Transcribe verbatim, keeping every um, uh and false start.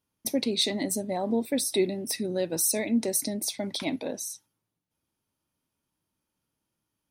Transportation is available for students who live a certain distance from campus.